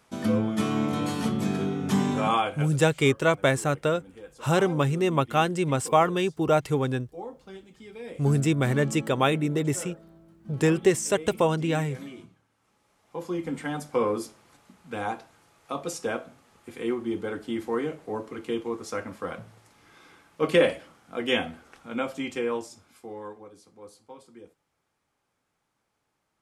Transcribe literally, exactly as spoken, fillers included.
मुंहिंजा केतिरा पैसा त हर महीने मकान जी मसवाड़ में ई पूरा थियो वञनि। मुंहिंजी महिनत जी कमाई ॾींदे ॾिसी दिल ते सट पवंदी आहे। Hopefully you can transpose that up a step if A would be a better key for you, or put a capo at the second fret. Okay, again, enough details for what is was supposed to be a